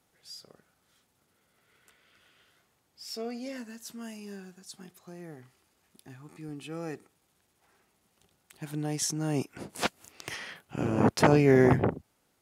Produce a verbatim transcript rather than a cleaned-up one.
sort of. So yeah, that's my uh, that's my player. I hope you enjoyed. Have a nice night. Uh, tell your